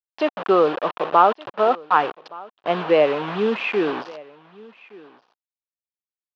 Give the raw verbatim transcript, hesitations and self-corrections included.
A girl of about her height and wearing new shoes.